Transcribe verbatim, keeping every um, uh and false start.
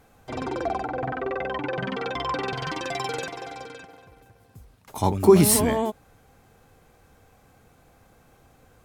かっこいいっすね。